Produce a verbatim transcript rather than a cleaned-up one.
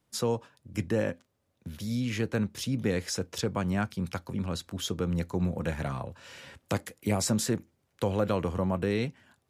co, kde ví, že ten příběh se třeba nějakým takovýmhle způsobem někomu odehrál. Tak já jsem si tohle dal dohromady